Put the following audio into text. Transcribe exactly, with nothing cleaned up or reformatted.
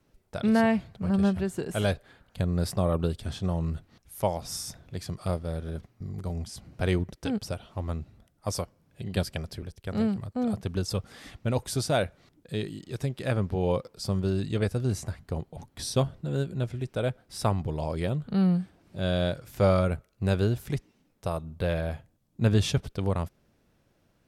Där, liksom. Nej, nej kanske, men precis. Eller kan snarare bli kanske någon fas, liksom övergångsperiod, typ mm. så här. Ja, men alltså ganska naturligt kan jag mm. tänka mig att, mm. att det blir så. Men också så här, jag tänker även på, som vi, jag vet att vi snackade om också när vi, när vi flyttade, sambolagen. Mm. Eh, för när vi flyttade, när vi köpte våran